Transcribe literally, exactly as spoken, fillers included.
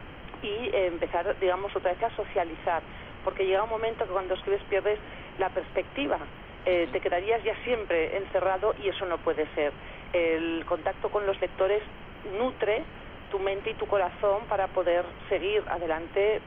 y eh, empezar, digamos, otra vez a socializar, porque llega un momento que cuando escribes pierdes la perspectiva, eh, te quedarías ya siempre encerrado y eso no puede ser. El contacto con los lectores nutre tu mente y tu corazón para poder seguir adelante